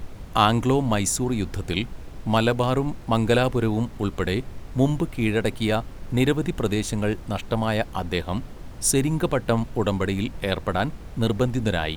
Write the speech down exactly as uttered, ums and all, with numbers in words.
Anglo Mysore യുദ്ധത്തിൽ മലബാറും മംഗലാപുരവും ഉൾപ്പെടെ മുമ്പ് കീഴടക്കിയ നിരവധി പ്രദേശങ്ങൾ നഷ്ടമായ അദ്ദേഹം സെരിംഗപട്ടം ഉടമ്പടിയിൽ ഏർപ്പെടാൻ നിർബന്ധിതനായി.